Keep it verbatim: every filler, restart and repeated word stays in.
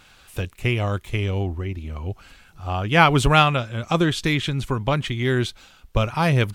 at K R K O Radio. Uh, yeah, I was around uh, other stations for a bunch of years, but I have